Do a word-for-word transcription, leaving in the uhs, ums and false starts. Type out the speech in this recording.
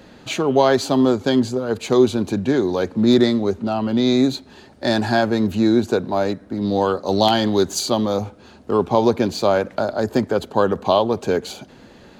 Not sure why some of the things that I've chosen to do, like meeting with nominees and having views that might be more aligned with some of the Republican side, I, I think that's part of politics.